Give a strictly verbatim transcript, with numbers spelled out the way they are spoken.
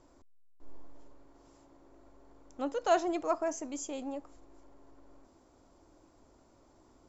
ну ты тоже неплохой собеседник